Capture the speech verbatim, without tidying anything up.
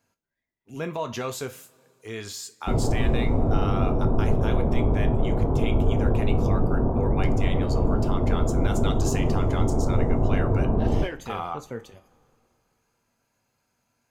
Linval Joseph is outstanding. Uh, I, I would think that you could take either Kenny Clark or, or Mike Daniels over Tom Johnson. That's not to say Tom Johnson's not a good player, but that's fair too. Uh, that's fair too.